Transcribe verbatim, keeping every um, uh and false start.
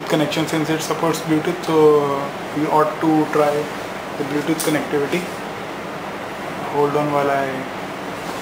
connection since it supports Bluetooth, so we ought to try the Bluetooth connectivity. Hold on while I